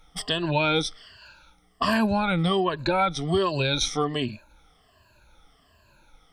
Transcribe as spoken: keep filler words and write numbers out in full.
often was, I want to know what God's will is for me.